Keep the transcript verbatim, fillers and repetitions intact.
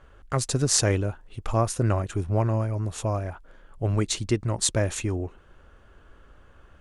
As to the sailor, he passed the night with one eye on the fire, on which he did not spare fuel.